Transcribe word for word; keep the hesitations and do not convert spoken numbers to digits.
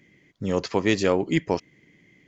Nie odpowiedział i poszedł.